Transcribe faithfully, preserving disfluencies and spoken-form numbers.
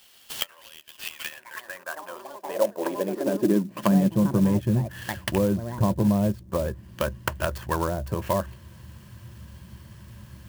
They don't believe any sensitive financial information was compromised, but but that's where we're at so far.